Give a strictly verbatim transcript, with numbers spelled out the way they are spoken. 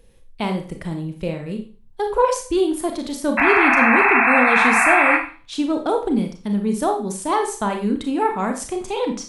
added the cunning fairy. Of course, being such a disobedient and wicked girl as you say, she will open it, and the result will satisfy you to your heart's content.